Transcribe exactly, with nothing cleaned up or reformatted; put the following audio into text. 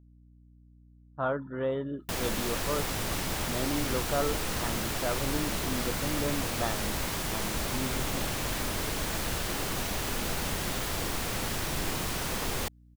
Third Rail Radio hosts many local and traveling independent bands and musicians.